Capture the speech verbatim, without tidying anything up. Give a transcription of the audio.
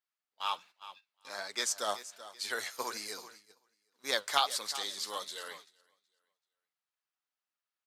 Wow. Wow. Uh, against uh, Jerry Odiu. We have cops on stage as well, Jerry.